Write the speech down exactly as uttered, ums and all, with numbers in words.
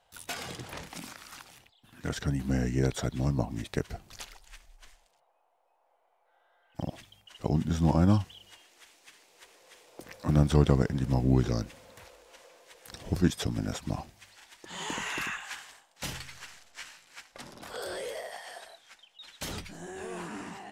Das kann ich mir ja jederzeit neu machen, ich Depp. Oh, da unten ist nur einer. Und dann sollte aber endlich mal Ruhe sein. Hoffe ich zumindest mal.